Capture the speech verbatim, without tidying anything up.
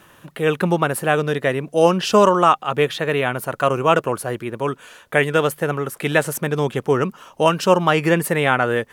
കേൾക്കുമ്പോൾ മനസ്സിലാകുന്ന ഒരു കാര്യം, ഓൺഷോറുള്ള അപേക്ഷകരെയാണ് സർക്കാർ ഒരുപാട് പ്രോത്സാഹിപ്പിക്കുന്നത്. ഇപ്പോൾ കഴിഞ്ഞ ദിവസത്തെ നമ്മൾ സ്കിൽ അസസ്മെൻറ്റ് നോക്കിയപ്പോഴും ഓൺഷോർ മൈഗ്രൻസിനെയാണത്